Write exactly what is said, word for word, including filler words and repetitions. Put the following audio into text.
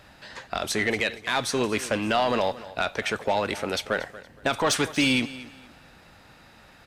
Um, so you're going to get absolutely phenomenal uh, picture quality from this printer. Now, of course, with the